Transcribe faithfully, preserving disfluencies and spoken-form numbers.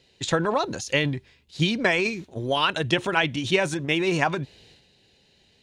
He's starting to run this, and he may want a different idea. He hasn't, maybe haven't